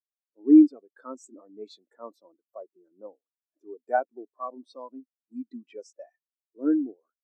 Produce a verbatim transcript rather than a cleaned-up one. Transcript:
Marines are the constant our nation counts on to fight the unknown. Through adaptable problem solving, we do just that. Learn more